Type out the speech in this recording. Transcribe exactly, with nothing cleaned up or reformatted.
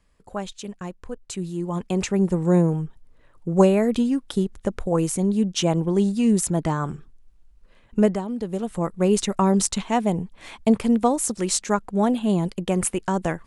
The question I put to you on entering the room. Where do you keep the poison you generally use, madame? Madame de Villefort raised her arms to heaven and convulsively struck one hand against the other.